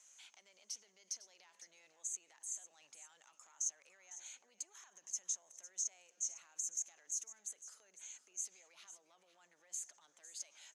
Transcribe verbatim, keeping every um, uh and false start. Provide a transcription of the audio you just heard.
And then into the mid to late afternoon, we'll see that settling down across our area. And we do have the potential Thursday to have some scattered storms that could be severe. We have a level one risk on Thursday.